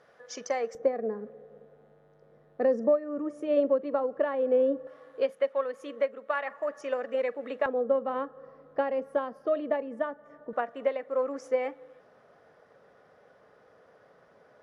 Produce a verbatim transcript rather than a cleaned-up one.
și cea externă. Războiul Rusiei împotriva Ucrainei este folosit de gruparea hoților din Republica Moldova, care s-a solidarizat cu partidele proruse